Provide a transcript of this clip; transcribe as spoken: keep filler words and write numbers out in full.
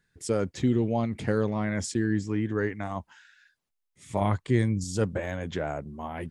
It's a two to one Carolina series lead right now. Fucking Zibanejad, my